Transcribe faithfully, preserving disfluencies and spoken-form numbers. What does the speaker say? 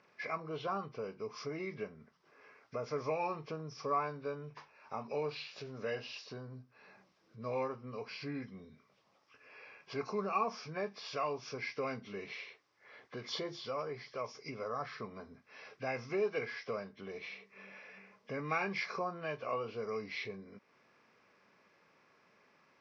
am Gesandte durch Frieden, bei verwandten Freunden am Osten, Westen, Norden und Süden. Sie können oft nicht selbstverständlich, der Zeit sorgt auf Überraschungen, der widerständlich, der Mensch kann nicht alles erreichen.